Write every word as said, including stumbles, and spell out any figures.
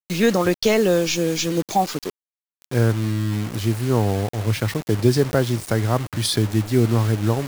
lieu dans lequel je, je me prends en photo. Euh, j'ai vu en, en recherchant que tu as une deuxième page Instagram plus dédiée au noir et blanc.